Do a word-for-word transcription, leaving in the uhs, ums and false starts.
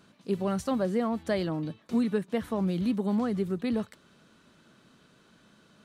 et pour l'instant basés en Thaïlande, où ils peuvent performer librement et développer leur